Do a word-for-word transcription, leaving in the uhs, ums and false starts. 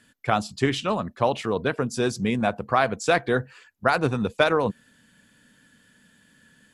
Constitutional and cultural differences mean that the private sector, rather than the federal